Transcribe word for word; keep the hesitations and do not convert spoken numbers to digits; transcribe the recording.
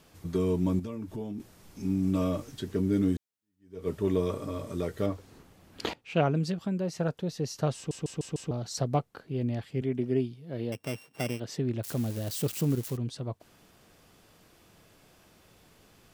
د مندن قوم نه چې کوم دینو د ټوله علاقه شاه عالم زیب خان د سره توسه تاسو سبق یعنی اخیری ډیګری یا تاسو فارغ شوي لکه مزه څومره پروم سبق